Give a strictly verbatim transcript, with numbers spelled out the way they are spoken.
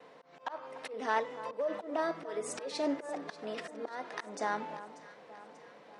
अब फिलहाल Golconda police station पर अपनी खिदमत अंजाम